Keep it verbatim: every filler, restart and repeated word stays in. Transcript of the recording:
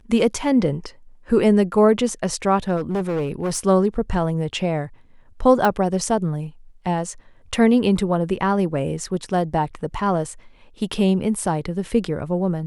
The attendant, who in the gorgeous Estrato livery was slowly propelling the chair, pulled up rather suddenly, as, turning into one of the alleyways which led back to the palace, he came in sight of the figure of a woman.